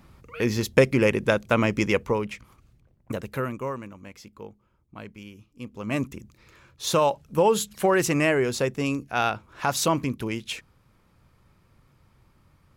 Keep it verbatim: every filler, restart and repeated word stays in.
it's speculated that that might be the approach that the current government of Mexico might be implemented. So those four scenarios, I think, uh, have something to each.